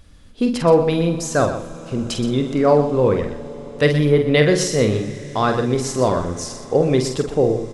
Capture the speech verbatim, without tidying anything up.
He told me himself, continued the old lawyer, that he had never seen either Miss Lawrence or Mister Paul.